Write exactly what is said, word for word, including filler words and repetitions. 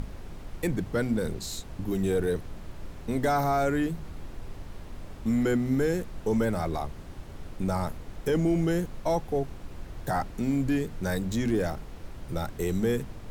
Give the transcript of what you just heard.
Independence gụnyere ngagharị, mmemme omenala, na emume ọkụ ka ndị Naịjirịa na-eme